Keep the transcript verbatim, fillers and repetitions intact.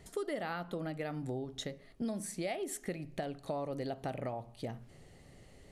Sfoderato una gran voce: non si è iscritta al coro della parrocchia.